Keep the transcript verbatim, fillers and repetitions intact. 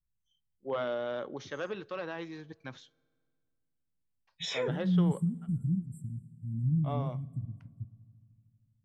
و... والشباب اللي طالع ده عايز يثبت نفسه. فبحسه. اه